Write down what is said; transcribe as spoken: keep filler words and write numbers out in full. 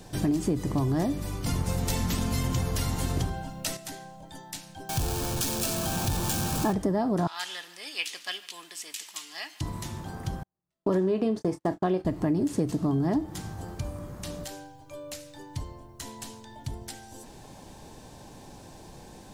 பண்ணி சேர்த்துக்கோங்க. அடுத்ததாக ஒரு ஆறுலேருந்து எட்டு பல் பூண்டு சேர்த்துக்கோங்க. ஒரு மீடியம் சைஸ் தக்காளி கட் பண்ணி சேர்த்துக்கோங்க.